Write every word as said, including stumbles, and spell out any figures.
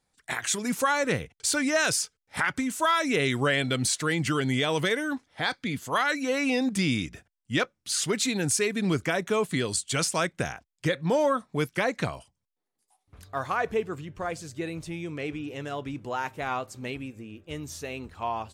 actually Friday. So yes, happy Friday, random stranger in the elevator. Happy Friday indeed. Yep, switching and saving with Geico feels just like that. Get more with Geico. Are high pay-per-view prices getting to you? Maybe M L B blackouts, maybe the insane cost